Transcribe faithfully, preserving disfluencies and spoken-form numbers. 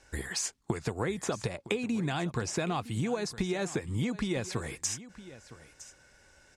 With rates up to eighty-nine percent off U S P S and U P S rates.